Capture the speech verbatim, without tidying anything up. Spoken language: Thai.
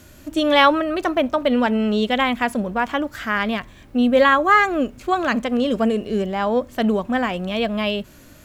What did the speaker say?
จริงแล้วมันไม่จำเป็นต้องเป็นวันนี้ก็ได้นะคะสมมติว่าถ้าลูกค้าเนี่ยมีเวลาว่างช่วงหลังจากนี้หรือวันอื่นๆแล้วสะดวกเมื่อไหร่เงี้ยยังไง